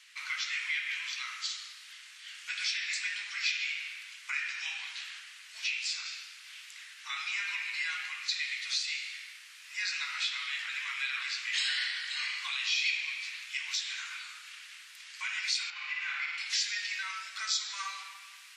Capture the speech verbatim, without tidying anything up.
každému jednému z nás. Pretože my sme tu prišli pre dôvod. Učiť sa. A my ako ľudia, ako ľudské bytosti neznášame a nemáme radi zmeny. Ale život je o zmenách. Pane, my sa modlíme, aby Duch Svätý nám ukazoval